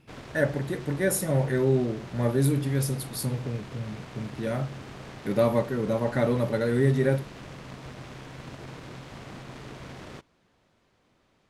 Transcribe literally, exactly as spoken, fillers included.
É, porque, porque assim, ó, eu, uma vez eu tive essa discussão com, com, com o Piá, eu dava, eu dava carona pra galera, eu ia direto